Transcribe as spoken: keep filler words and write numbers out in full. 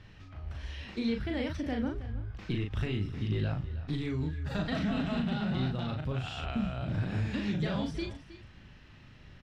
Il est prêt d'ailleurs cet album ? Il est prêt, il est là. Il est où ? Il est dans ma poche. Il y a onze titres ?